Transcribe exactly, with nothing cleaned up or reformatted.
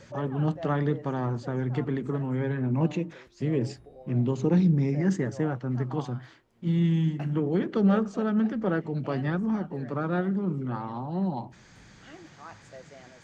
algunos trailers para saber qué película me voy a ver en la noche. Sí, ves, en dos horas y media se hace bastante cosa. Y lo voy a tomar solamente para acompañarnos a comprar algo. No.